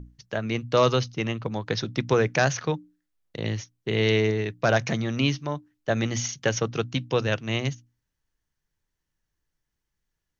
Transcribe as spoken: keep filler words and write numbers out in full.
También todos tienen como que su tipo de casco. Este, para cañonismo también necesitas otro tipo de arnés.